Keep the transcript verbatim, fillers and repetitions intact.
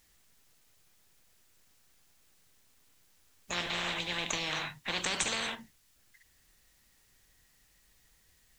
Non ho la minima idea. Ripetile.